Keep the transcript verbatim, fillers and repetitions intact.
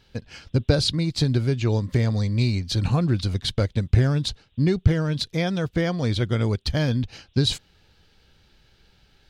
that best meets individual and family needs, and hundreds of expectant parents, new parents, and their families are going to attend this